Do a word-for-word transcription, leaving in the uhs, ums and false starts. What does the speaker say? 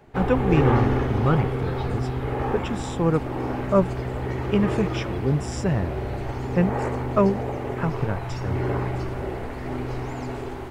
I don't mean on money favors, but just sort of, of ineffectual and sad. And, oh, how could I tell you?